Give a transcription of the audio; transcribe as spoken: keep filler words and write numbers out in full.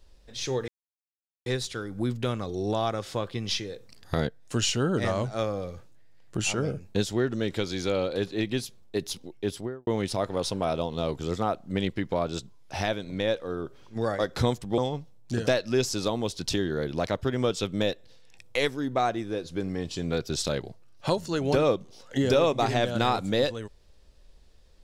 short history, we've done a lot of fucking shit. Right. For sure, and, dog. Uh, For sure. I mean, it's weird to me because he's uh, it, it gets it's it's weird when we talk about somebody I don't know because there's not many people I just haven't met or right. are comfortable on. Yeah. That list is almost deteriorated. Like I pretty much have met everybody that's been mentioned at this table. Hopefully, one Dub, yeah, Dub, I have not met.